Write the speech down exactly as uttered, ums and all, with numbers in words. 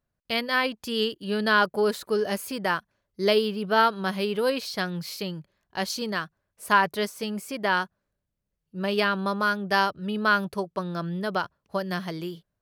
And I T ꯌꯨꯅꯥꯀꯣ school ꯑꯁꯤꯗ ꯂꯩꯔꯤꯕ ꯃꯍꯩꯔꯣꯏꯁꯪꯁꯤꯡ ꯑꯁꯤꯅ ꯁꯥꯇ꯭ꯔꯁꯤꯡꯁꯤꯗ ꯃꯌꯥꯝ ꯃꯃꯥꯡꯗ ꯃꯤꯃꯥꯡ ꯊꯣꯛꯄ ꯉꯝꯅꯕ ꯍꯣꯠꯅꯍꯜꯂꯤ꯫